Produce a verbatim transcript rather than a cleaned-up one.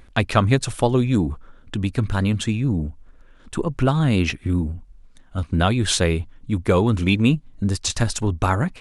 I come here to follow you, to be companion to you, to oblige you. And now you say, you go and leave me in this detestable barrack?